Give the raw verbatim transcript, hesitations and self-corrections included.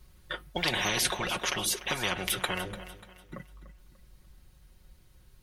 Um den High-School-Abschluss erwerben zu können.